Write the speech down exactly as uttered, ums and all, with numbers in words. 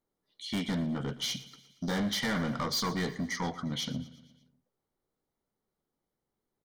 Kaganovich, then chairman of Soviet Control Commission.